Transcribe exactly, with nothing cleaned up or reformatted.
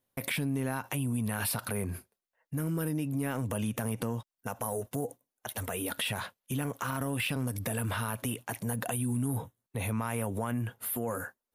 Action nila ay winasak rin. Nang marinig niya ang balitang ito, napaupo at napaiyak siya. Ilang araw siyang nagdalamhati at nag-ayuno. Nehemiah one four.